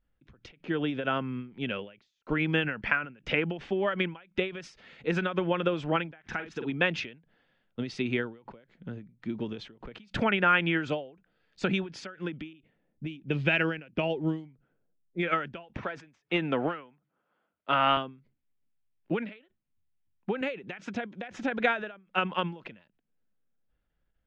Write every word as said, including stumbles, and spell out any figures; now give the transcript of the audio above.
particularly that I'm, you know, like screaming or pounding the table for. I mean, Mike Davis is another one of those running back types that we mentioned. Let me see here real quick. Uh, Google this real quick. He's twenty-nine years old, so he would certainly be the the veteran adult room, you know, or adult presence in the room. Um, wouldn't hate it. Wouldn't hate it. That's the type. That's the type of guy that I'm I'm, I'm looking at.